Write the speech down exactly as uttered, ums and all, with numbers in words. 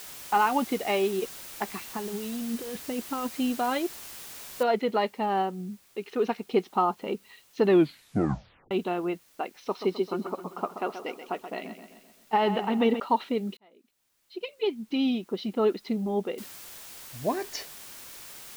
and I wanted a like a Halloween birthday party vibe. So I did like um, because it was like a kids' party. So there was Play-Doh with like sausages and co- cocktail sticks type thing, and I made a coffin cake. She gave me a D because she thought it was too morbid. What?